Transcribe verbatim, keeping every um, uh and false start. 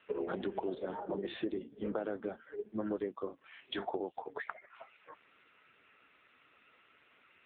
adukuza mu Misiri imbaraga n'umurego by'ukuboko kwe.